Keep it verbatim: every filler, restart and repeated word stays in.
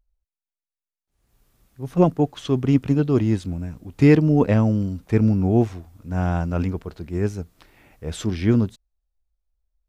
Vou falar um pouco sobre empreendedorismo, né. O termo é um termo novo na na língua portuguesa, eh, surgiu no